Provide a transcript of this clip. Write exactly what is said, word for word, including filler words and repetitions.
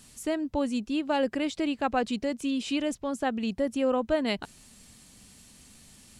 semn pozitiv al creșterii capacității și responsabilității europene.